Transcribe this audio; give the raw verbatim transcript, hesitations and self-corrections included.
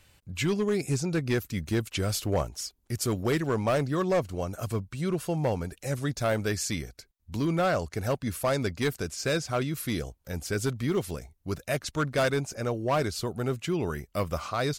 Jewelry isn't a gift you give just once. It's a way to remind your loved one of a beautiful moment every time they see it. Blue Nile can help you find the gift that says how you feel and says it beautifully, with expert guidance and a wide assortment of jewelry of the highest